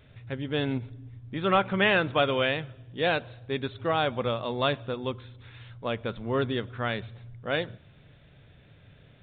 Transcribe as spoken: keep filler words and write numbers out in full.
Have you been, these are not commands, by the way, yet they describe what a, a life that looks like that's worthy of Christ, right?